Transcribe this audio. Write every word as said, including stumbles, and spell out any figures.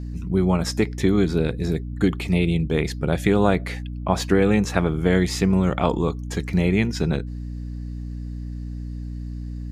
we want to stick to is a is a good Canadian base. But I feel like Australians have a very similar outlook to Canadians, and it